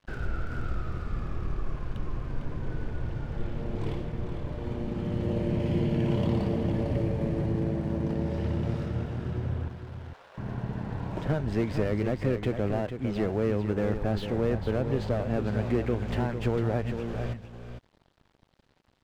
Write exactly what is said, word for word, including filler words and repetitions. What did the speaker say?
I'm zigzagging. I could have took a lot easier way over there, faster way, but I'm just out having a good old time joyriding.